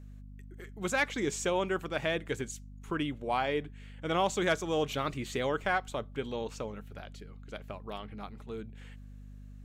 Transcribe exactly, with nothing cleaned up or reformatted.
it was actually a cylinder for the head because it's pretty wide. And then also he has a little jaunty sailor cap, so I did a little cylinder for that too because that felt wrong to not include.